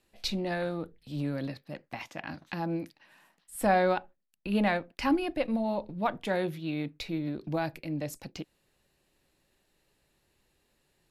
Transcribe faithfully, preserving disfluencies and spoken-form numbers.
to know you a little bit better. Um, so, you know, tell me a bit more, what drove you to work in this particular